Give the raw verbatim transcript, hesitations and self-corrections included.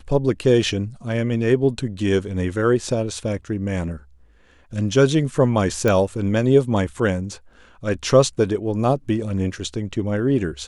publication I am enabled to give in a very satisfactory manner, and judging from myself and many of my friends, I trust that it will not be uninteresting to my readers.